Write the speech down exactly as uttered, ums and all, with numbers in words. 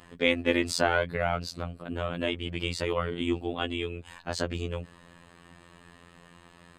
Depende rin sa grounds ng ano, na ibibigay sa'yo or yung kung ano yung uh, sabihin ng